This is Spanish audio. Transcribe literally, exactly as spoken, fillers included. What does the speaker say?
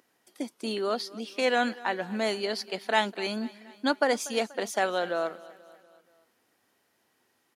Los testigos dijeron a los medios que Franklin no parecía expresar dolor.